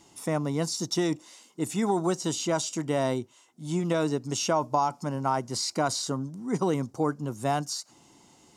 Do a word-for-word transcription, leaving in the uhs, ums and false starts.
Family Institute. If you were with us yesterday, you know that Michelle Bachmann and I discussed some really important events